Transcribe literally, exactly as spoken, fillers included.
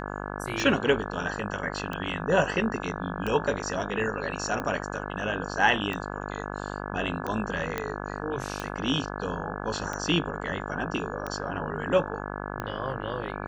Sí. Yo no creo que toda la gente reaccione bien. Debe haber gente que loca que se va a querer organizar para exterminar a los aliens porque van en contra de, de, de Cristo o cosas así, porque hay fanáticos que se van a volver locos. No, no, y